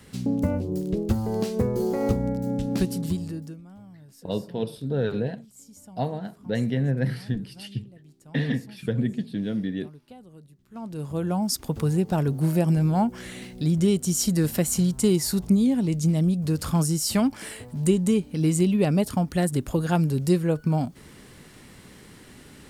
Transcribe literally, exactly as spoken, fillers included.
Petite ville de demain. Valporsu da öyle. Ama ben genelde küçük. Ben de küçüğüm canım bir Dans le cadre du plan de relance proposé par le gouvernement, l'idée est ici de faciliter et soutenir les dynamiques de transition, d'aider les élus à mettre en place des programmes de développement.